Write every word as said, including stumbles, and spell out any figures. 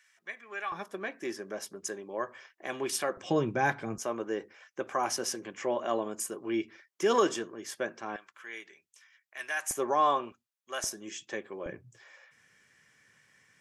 maybe we don't have to make these investments anymore. And we start pulling back on some of the, the process and control elements that we diligently spent time creating. And that's the wrong lesson you should take away.